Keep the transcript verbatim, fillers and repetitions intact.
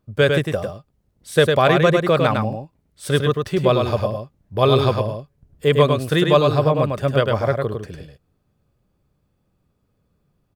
ବ୍ୟତୀତ ସେ ପାରିବାରିକ ନାମ ଶ୍ରୀପୃଥ୍ୱୀବଲ୍ଲଭ, ବଲ୍ଲଭ ଏବଂ ଶ୍ରୀବଲ୍ଲଭ ମଧ୍ୟ ବ୍ୟବହାର କରୁଥିଲେ ।